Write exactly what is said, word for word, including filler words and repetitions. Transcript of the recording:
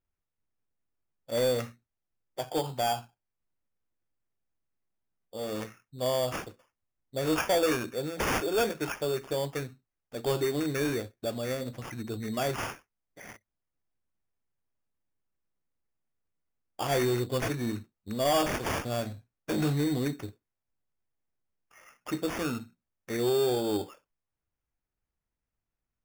É, acordar. É, nossa. Mas eu te falei, eu, não, eu lembro que eu te falei que ontem eu acordei uma e meia da manhã e não consegui dormir mais. Ai, hoje eu consegui. Nossa senhora, eu dormi muito. Tipo assim, eu